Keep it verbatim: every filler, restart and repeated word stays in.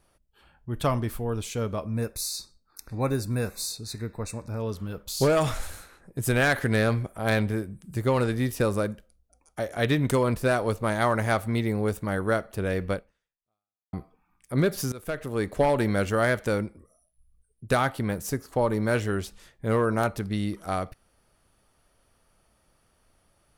We were talking before the show about M I P S. What is M I P S? That's a good question. What the hell is M I P S? Well, it's an acronym, and to, to go into the details, I, I I didn't go into that with my hour and a half meeting with my rep today, but a M I P S is effectively a quality measure. I have to document six quality measures in order not to be uh,